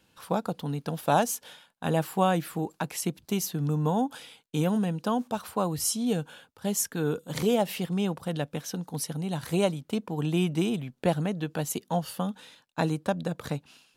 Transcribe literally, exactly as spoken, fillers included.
Parfois, quand on est en face, à la fois, il faut accepter ce moment et en même temps, parfois aussi, euh, presque réaffirmer auprès de la personne concernée la réalité pour l'aider et lui permettre de passer enfin à l'étape d'après.